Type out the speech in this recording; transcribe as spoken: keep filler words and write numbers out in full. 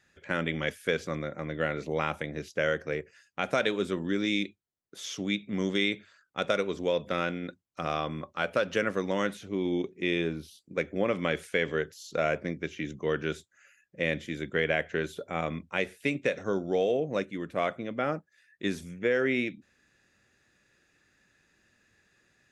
pounding my fist on the on the ground, just laughing hysterically. I thought it was a really sweet movie. I thought it was well done. Um, I thought Jennifer Lawrence, who is like one of my favorites, uh, I think that she's gorgeous and she's a great actress. Um, I think that her role, like you were talking about, is very